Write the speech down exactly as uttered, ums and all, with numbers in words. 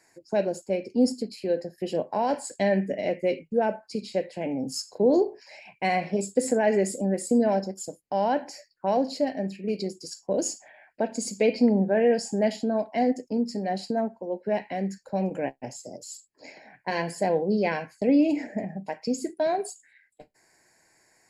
Puebla State Institute of Visual Arts and at the U A B Teacher Training School. Uh, he specializes in the semiotics of art, culture, and religious discourse, participating in various national and international colloquia and congresses. Uh, so we are three participants.